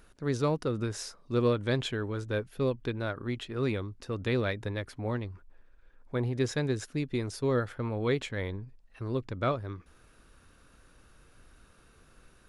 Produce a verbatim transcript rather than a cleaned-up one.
The result of this little adventure was that Philip did not reach Ilium till daylight the next morning, when he descended sleepy and sore from a way train and looked about him.